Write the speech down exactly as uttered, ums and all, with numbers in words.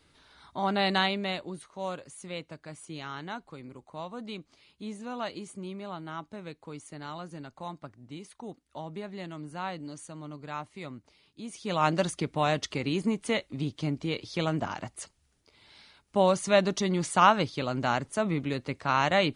Ona je naime uz hor Sveta Kasijana, kojim rukovodi, izvela i snimila napeve koji se nalaze na kompakt disku, objavljenom zajedno sa monografijom iz Hilandarske pojačke riznice Vikent je Hilandarac. Po svedočenju Save Hilandarca, bibliotekara i